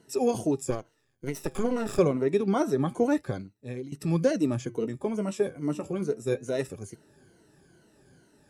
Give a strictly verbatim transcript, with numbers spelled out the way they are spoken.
צאו החוצה, ויסתכלו מהחלון ויגידו, מה זה, מה קורה כאן? להתמודד עם מה שקורה, במקום זה מה שאנחנו רואים, זה ההפך.